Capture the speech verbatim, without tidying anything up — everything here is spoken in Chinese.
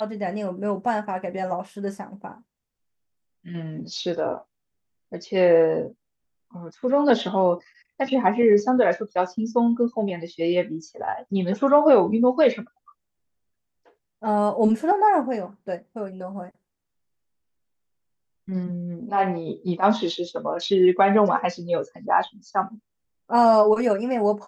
这点，你有没有办法改变老师的想法？嗯，是的，而且，呃，初中的时候，但是还是相对来说比较轻松，跟后面的学业比起来，你们初中会有运动会什么的？呃，我们初中当然会有，对，会有运动会。嗯，那你你当时是什么？是观众吗？还是你有参加什么项目？呃，我有，因为我跑